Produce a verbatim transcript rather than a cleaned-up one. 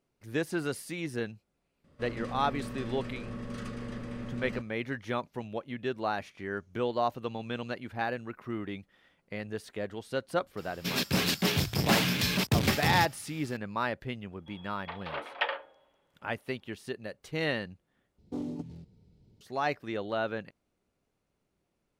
this is a season that you're obviously looking to make a major jump from what you did last year, build off of the momentum that you've had in recruiting, and this schedule sets up for that, in my opinion. Like, a bad season, in my opinion, would be nine wins. I think you're sitting at ten, most likely eleven.